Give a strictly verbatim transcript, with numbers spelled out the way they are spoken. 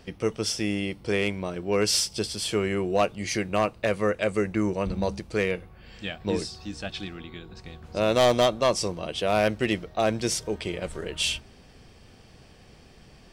I'm purposely playing my worst just to show you what you should not ever ever do on the multiplayer. Yeah, mode. He's, he's actually really good at this game. So. Uh, no, not not so much. I'm pretty. I'm just okay average.